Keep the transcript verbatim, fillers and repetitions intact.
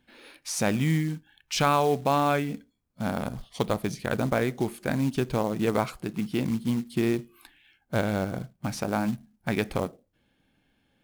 سالو، چاو، بای، خداحافظی کردن برای گفتن این که تا یه وقت دیگه، میگیم که مثلا اگه تا